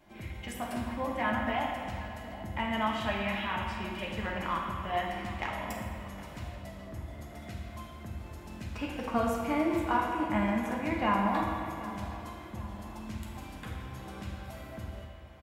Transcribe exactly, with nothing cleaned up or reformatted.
Just let them cool down a bit, and then I'll show you how to take the ribbon off of the dowel. Take the clothespins off the ends of your dowel.